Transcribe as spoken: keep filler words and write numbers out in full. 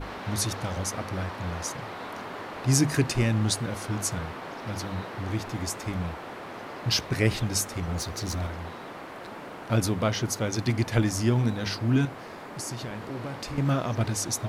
muss sich daraus ableiten lassen. Diese Kriterien müssen erfüllt sein, also ein richtiges Thema, ein sprechendes Thema sozusagen. Also beispielsweise Digitalisierung in der Schule ist sicher ein Oberthema, aber das ist noch